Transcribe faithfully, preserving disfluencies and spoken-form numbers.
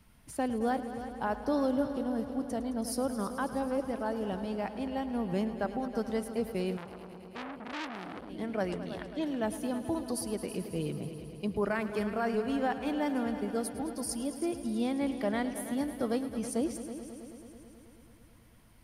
Saludar a todos los que nos escuchan en Osorno a través de Radio La Mega en la noventa punto tres F M, en Radio Mía en la cien punto siete F M, en Purranque en Radio Viva en la noventa y dos punto siete y en el canal ciento veintiséis